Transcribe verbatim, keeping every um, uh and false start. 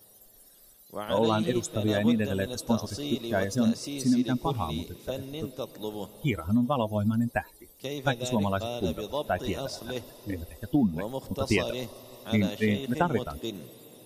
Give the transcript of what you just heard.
ollaan edustavia ja niin edelleen, että sponsorit tykkää, ja se on siinä mitään pahaa, mutta Kiirahan on valovoimainen tähti. Kaikki suomalaiset tuntevat tai tietävät, eivät ehkä tunne, mutta tietävät. Niin, niin me tarvitaan.